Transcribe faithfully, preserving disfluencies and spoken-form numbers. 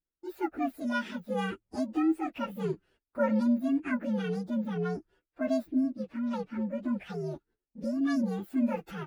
इस'खौसिला हाजोआ एकदम सरखारजों गभर्नमेन्टजों आवगायनानै दोनजानाय फरेस्टनि बिफां लाइफांबो दंखायो। बे नायनो सुन्दरथार।